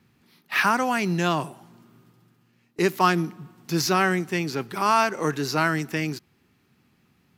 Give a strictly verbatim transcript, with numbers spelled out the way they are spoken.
How do I know if I'm desiring things of God or desiring things